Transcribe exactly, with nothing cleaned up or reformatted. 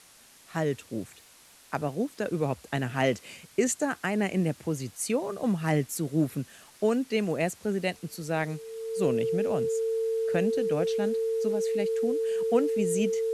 Halt ruft. Aber ruft da überhaupt einer Halt? Ist da einer in der Position, um Halt zu rufen und dem U S-Präsidenten zu sagen, so nicht mit uns? Könnte Deutschland sowas vielleicht tun? Und wie sieht